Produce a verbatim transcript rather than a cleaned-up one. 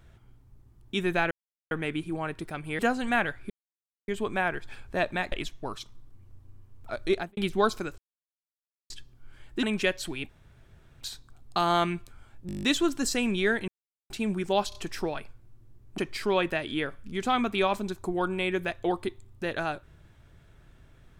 Either that or maybe he wanted to come here. It doesn't matter. Here's what matters. That Matt is worse. I think he's worse for the the jet sweep. Um, this was the same year in team we lost to Troy. To Troy that year. You're talking about the offensive coordinator that orca- that uh